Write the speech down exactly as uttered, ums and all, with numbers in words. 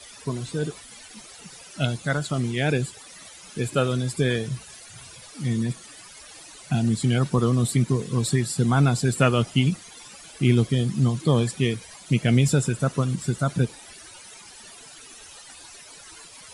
conocer uh, caras familiares. He estado en este, en este uh, misionero por unos cinco o seis semanas. He estado aquí y lo que noto es que mi camisa se está, se está apretando.